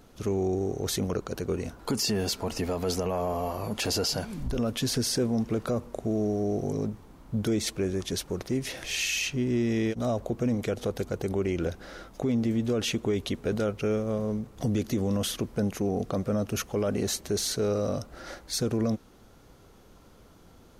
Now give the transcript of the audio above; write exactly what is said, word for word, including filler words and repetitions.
pentru o singură categorie. Câți sportivi aveți de la C S S? De la C S S vom pleca cu doisprezece sportivi și da, acoperim chiar toate categoriile, cu individual și cu echipe, dar uh, obiectivul nostru pentru campionatul școlar este să, să rulăm